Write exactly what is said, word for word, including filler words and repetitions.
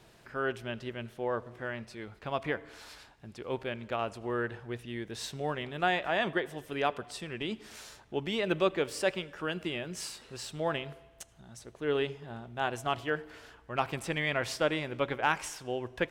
encouragement even for preparing to come up here and to open God's Word with you this morning. And I, I am grateful for the opportunity. We'll be in the book of Second Corinthians this morning. Uh, so clearly, uh, Matt is not here. We're not continuing our study in the book of Acts. We'll pick